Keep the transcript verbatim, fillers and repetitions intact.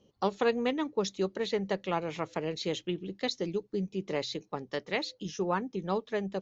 El fragment en qüestió presenta clares referències bíbliques de Lluc vint-i-tres cinquanta-tres i Joan dinou trenta-vuit.